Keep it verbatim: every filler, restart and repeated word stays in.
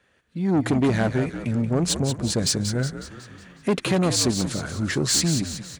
You can be happy in one small possession, sir. It cannot signify who shall see.